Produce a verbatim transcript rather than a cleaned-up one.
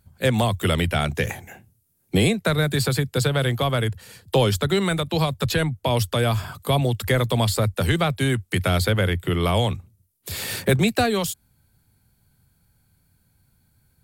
en mä oo kyllä mitään tehnyt. Niin internetissä sitten Severin kaverit toistakymmentä tuhatta tsemppausta ja kamut kertomassa, että hyvä tyyppi tää Severi kyllä on. Et mitä jos